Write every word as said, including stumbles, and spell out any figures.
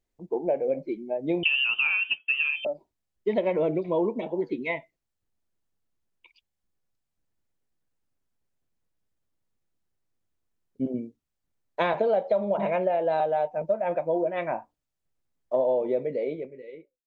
cũng là đội hình xịn mà, nhưng chứ thật ra đội hình lúc mẫu lúc nào cũng là xịn nghe. Ừ. À tức là trong ngoại hạng Anh là là là thằng Tottenham gặp MU Anh hả? Ồ ồ giờ mới để ý, giờ mới để ý.